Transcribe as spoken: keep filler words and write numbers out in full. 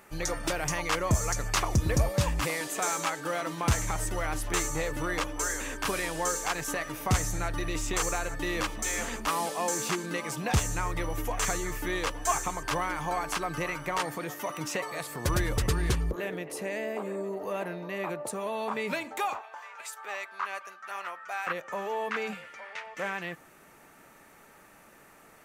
Nigga better hang it up like a coat, nigga. Every time I grab the mic, I swear I speak that real. Put in work, I done sacrificed, and I did this shit without a deal. I don't owe you niggas nothing, I don't give a fuck how you feel. I'ma grind hard till I'm dead and gone for this fucking check, that's for real. Let me tell you what a nigga told me. Link up! Expect nothing, don't nobody owe me. Grinding